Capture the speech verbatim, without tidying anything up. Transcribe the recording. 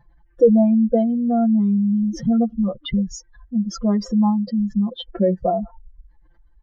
The name Beinn Narnain means Hill of Notches and describes the mountain's notched profile.